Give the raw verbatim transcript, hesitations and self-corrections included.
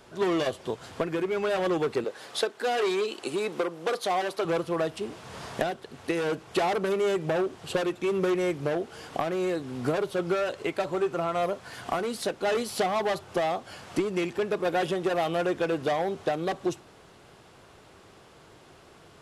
लोळलो असतो, पण गरमीमुळे आम्हाला उभं केलं. सकाळी ही बरोबर सहा वाजता घर सोडायची. यात ते चार बहिणी एक भाऊ, सॉरी तीन बहिणी एक भाऊ, आणि घर सगळं एका खोलीत राहणार. आणि सकाळी सहा वाजता ती नीलकंठ प्रकाशांच्या रानडेकडे जाऊन त्यांना पुस्तक